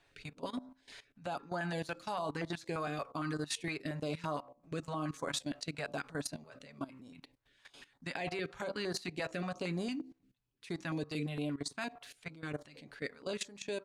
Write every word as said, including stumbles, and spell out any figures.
people that when there's a call, they just go out onto the street and they help with law enforcement to get that person what they might need. The idea partly is to get them what they need, treat them with dignity and respect, figure out if they can create relationship,